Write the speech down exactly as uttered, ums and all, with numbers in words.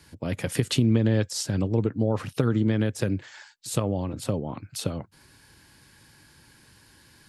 like a fifteen minutes and a little bit more for thirty minutes and so on and so on. So